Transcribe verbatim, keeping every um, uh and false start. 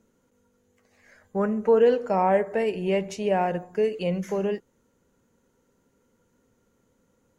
ஒண்பொருள் காழ்ப்ப இயற்றியார்க்கு என்பொருள்